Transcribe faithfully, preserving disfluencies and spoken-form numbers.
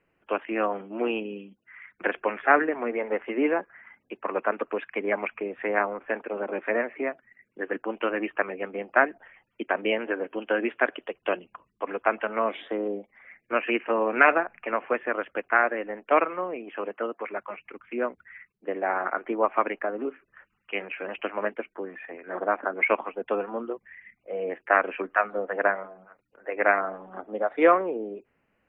actuación muy responsable, muy bien decidida, y por lo tanto pues queríamos que sea un centro de referencia desde el punto de vista medioambiental y también desde el punto de vista arquitectónico. Por lo tanto no se no se hizo nada que no fuese respetar el entorno y sobre todo pues la construcción de la antigua fábrica de luz, que en, en estos momentos pues eh, la verdad a los ojos de todo el mundo eh, está resultando de gran de gran admiración y